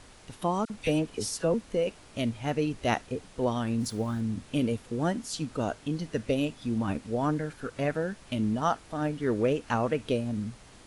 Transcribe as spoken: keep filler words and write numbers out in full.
The fog bank is so thick and heavy that it blinds one, and if once you got into the bank, you might wander forever and not find your way out again.